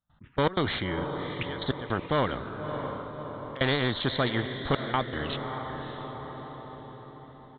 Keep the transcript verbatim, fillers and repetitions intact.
photo shoot, it's a different photo. And it's just like you're putting out there.